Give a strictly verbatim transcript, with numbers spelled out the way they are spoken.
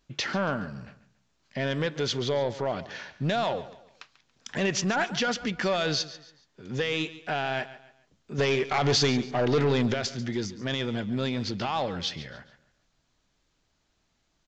turn and admit this was all a fraud. No. And it's not just because they uh, they obviously are literally invested, because many of them have millions of dollars here.